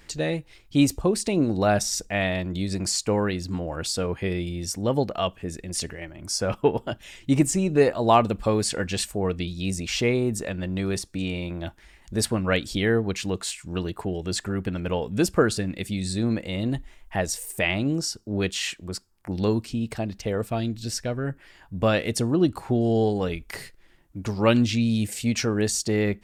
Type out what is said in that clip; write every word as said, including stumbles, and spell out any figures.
today. He's posting less and using stories more, so he's leveled up his Instagramming. So you can see that a lot of the posts are just for the Yeezy shades, and the newest being this one right here, which looks really cool. This group in the middle. This person, if you zoom in, has fangs, which was low-key kind of terrifying to discover, but it's a really cool, like, grungy, futuristic,